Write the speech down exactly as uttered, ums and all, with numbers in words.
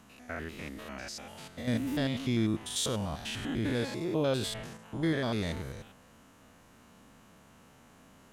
And thank you so much, because it was really good.